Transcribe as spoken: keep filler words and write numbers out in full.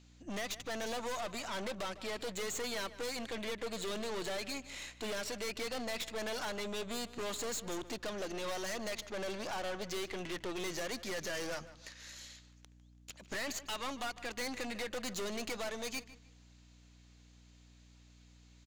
Next panel है वो अभी आने बाकी है। तो जैसे यहाँ पे इन कैंडिडेटों की ज्वाइनिंग हो जाएगी तो यहाँ से देखिएगा नेक्स्ट पैनल आने में भी प्रोसेस बहुत ही कम लगने वाला है। नेक्स्ट पैनल भी आरआरबी जेईई कैंडिडेटों के लिए जारी किया जाएगा। फ्रेंड्स अब हम बात करते हैं इन कैंडिडेटों की ज्वाइनिंग के बारे में कि